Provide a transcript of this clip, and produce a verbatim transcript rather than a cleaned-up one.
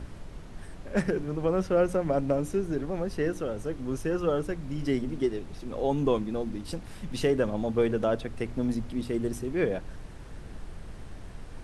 Evet, bunu bana sorarsan ben dansöz derim ama şeye sorarsak, Buse'ye sorarsak D J gibi gelebilir. Şimdi on doğum gün olduğu için bir şey demem. O böyle daha çok tekno müzik gibi şeyleri seviyor ya.